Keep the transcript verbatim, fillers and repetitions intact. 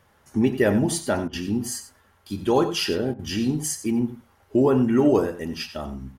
Mit der Mustang Jeans die deutsche Jeans in Hohenlohe entstanden.